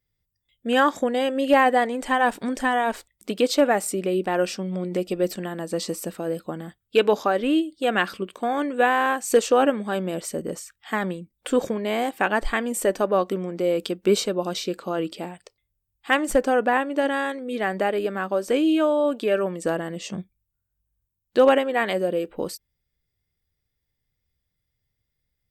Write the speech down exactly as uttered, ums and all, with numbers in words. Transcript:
میان خونه میگردن این طرف اون طرف، دیگه چه وسیله‌ای براشون مونده که بتونن ازش استفاده کنن؟ یه بخاری، یه مخلوط کن و سشوار موهای مرسدس. همین. تو خونه فقط همین سه تا باقی مونده که بشه باهاش یه کاری کرد. همین سه تا رو برمی‌دارن میرن در یه مغازه‌ای و گرو میذارنشون. دوباره میرن اداره پست.